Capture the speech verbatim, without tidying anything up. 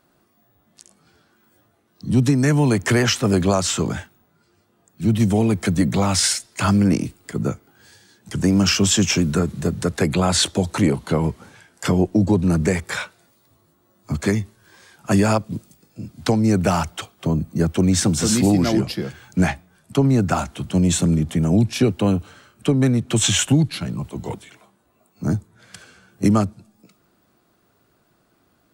Ljudi ne vole kreštave glasove. Ljudi vole kad je glas tamniji, kada, kada imaš osjećaj da, da, da taj glas pokrio kao, kao ugodna deka. Okay? A ja, to mi je dato. To, ja to nisam zaslužio. To nisi naučio? Ne, to mi je dato. To nisam niti naučio. To, to, meni, to se slučajno dogodilo. Ne? Ima